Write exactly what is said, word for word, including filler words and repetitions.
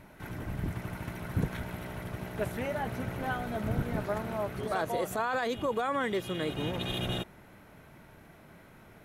तस्वीरां छुटियां उन मूवियां बणणो बस सारा हिको गावण ॾिसो न हिकु